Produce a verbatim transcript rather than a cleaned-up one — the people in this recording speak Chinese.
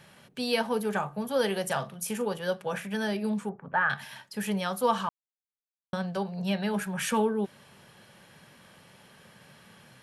毕业后就找工作的这个角度，其实我觉得博士真的用处不大，就是你要做好，嗯，你都你也没有什么收入。